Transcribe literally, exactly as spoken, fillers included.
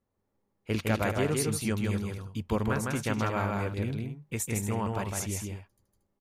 El caballero sintió miedo, y por más que llamaba a Merlín, este no aparecía.